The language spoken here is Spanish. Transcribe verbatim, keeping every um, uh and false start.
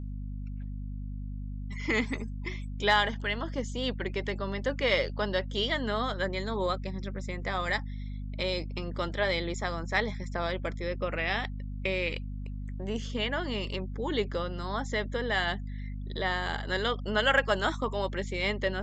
Claro, esperemos que sí, porque te comento que cuando aquí ganó Daniel Noboa, que es nuestro presidente ahora, eh, en contra de Luisa González, que estaba del partido de Correa, eh, dijeron en, en público, no acepto la, la, no lo, no lo reconozco como presidente, no